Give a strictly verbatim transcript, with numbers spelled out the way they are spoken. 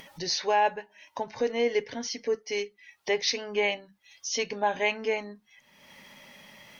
de Souabe comprenait les principautés d'Etschingen, Sigmaringen,